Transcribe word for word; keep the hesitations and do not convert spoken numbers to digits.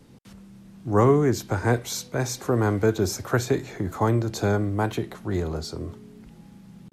Rowe is perhaps best remembered as the critic who coined the term magic realism.